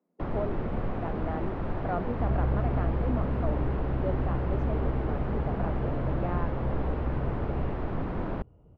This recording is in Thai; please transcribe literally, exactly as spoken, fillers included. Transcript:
คนดังนั้นพร้อมที่จะปรับมาตรการให้เหมาะสมเนื่องจากไม่ใช่กฎหมายที่จะปรับเปลี่ยนได้ยาก